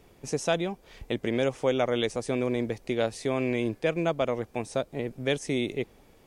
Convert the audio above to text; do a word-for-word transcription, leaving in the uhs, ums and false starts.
Necesario. El primero fue la realización de una investigación interna para eh, ver si eh,